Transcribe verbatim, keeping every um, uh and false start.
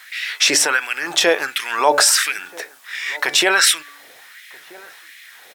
și să le mănânce într-un loc sfânt, căci ele sunt